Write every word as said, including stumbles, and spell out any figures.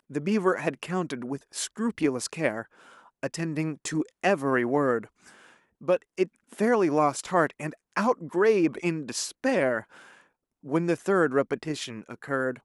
the beaver had counted with scrupulous care, attending to every word. But it fairly lost heart and outgrabe in despair when the third repetition occurred.